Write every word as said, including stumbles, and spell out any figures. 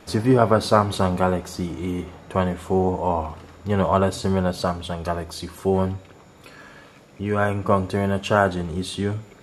So if you have a Samsung Galaxy A twenty-four or you know other similar Samsung Galaxy phone, you are encountering a charging issue,